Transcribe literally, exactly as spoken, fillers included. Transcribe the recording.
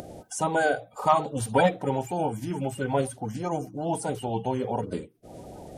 Саме хан Узбек примусово ввів мусульманську віру в улусах Золотої Орди.